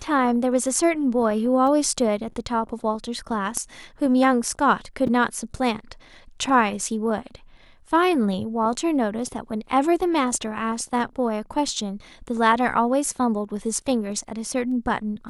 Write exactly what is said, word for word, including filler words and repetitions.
time there was a certain boy who always stood at the top of Walter's class, whom young Scott could not supplant, try as he would. Finally, Walter noticed that whenever the master asked that boy a question, the latter always fumbled with his fingers at a certain button